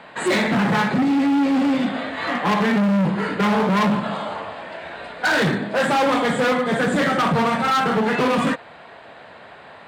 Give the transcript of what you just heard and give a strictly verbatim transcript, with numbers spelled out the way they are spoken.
C'est pas qui. Ok, non, non. Hey, essa é uma que você chega na porra, cara, porque todo